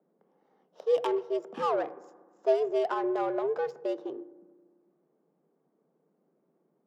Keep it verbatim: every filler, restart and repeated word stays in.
He and his parents say they are no longer speaking.